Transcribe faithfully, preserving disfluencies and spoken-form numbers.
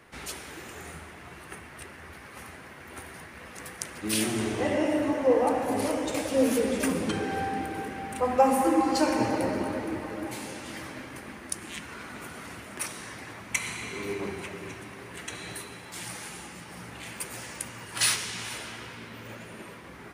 Evet, bu olan çok tehlikeli. Bak bastım bıçak yapıyor.